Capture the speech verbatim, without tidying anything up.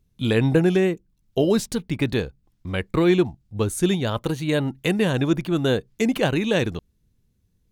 ലണ്ടനിലെ oyster ticket മെട്രോയിലും ബസിലും യാത്ര ചെയ്യാൻ എന്നെ അനുവദിക്കുമെന്ന് എനിക്കറിയില്ലായിരുന്നു.